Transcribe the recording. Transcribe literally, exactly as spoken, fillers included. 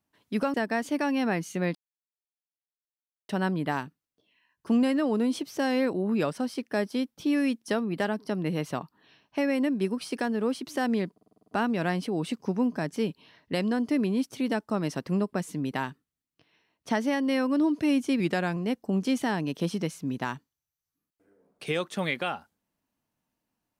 유강자가 세강의 말씀을 전합니다. 국내는 오는 십사일 오후 여섯 시까지 티유이 점 위다락 점 넷에서, 해외는 미국 시간으로 십삼일 밤 열한 시 오십구 분까지 랩넌트 미니스트리 닷컴에서 등록받습니다. 자세한 내용은 홈페이지 위다락넷 공지사항에 게시됐습니다. 개혁청회가